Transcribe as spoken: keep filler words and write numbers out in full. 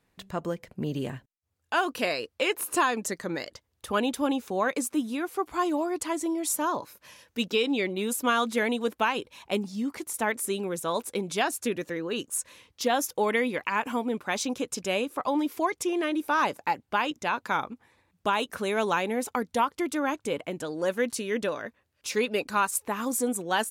Public Media. Okay, it's time to commit. twenty twenty-four is the year for prioritizing yourself. Begin your new smile journey with Byte, and you could start seeing results in just two to three weeks. Just order your at-home impression kit today for only fourteen ninety-five at byte dot com. Byte clear aligners are doctor-directed and delivered to your door. Treatment costs thousands less